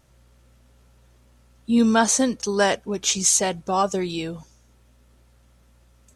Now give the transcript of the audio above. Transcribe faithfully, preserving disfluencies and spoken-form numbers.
You mustn't let what she said bother you.